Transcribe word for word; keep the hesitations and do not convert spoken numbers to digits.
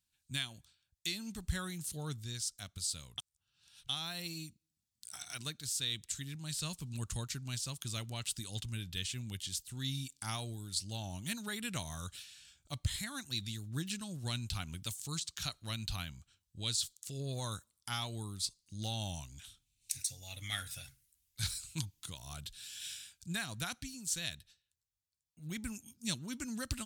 Now, in preparing for this episode, I, I'd like to say treated myself, but more tortured myself because I watched the Ultimate Edition, which is three hours long and rated R. Apparently, the original runtime, like the first cut runtime, was four hours long. That's a lot of Martha. Oh, God. Now, that being said, we've been, you know, we've been ripping